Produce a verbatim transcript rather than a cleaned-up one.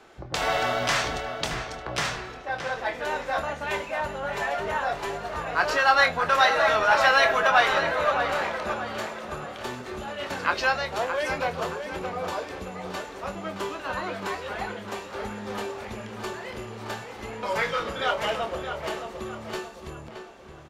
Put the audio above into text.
अक्षय दादा एक फोटो पाहिजे. अक्षय दादा एक फोटो पाहिजे. अक्षय दादा एक